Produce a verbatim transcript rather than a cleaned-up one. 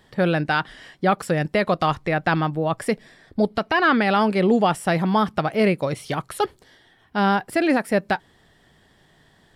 höllentää jaksojen tekotahtia tämän vuoksi. Mutta tänään meillä onkin luvassa ihan mahtava erikoisjakso. Sen lisäksi, että